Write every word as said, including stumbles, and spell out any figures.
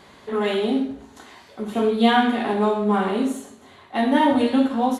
Rain from Young and Old Mice. And then we look also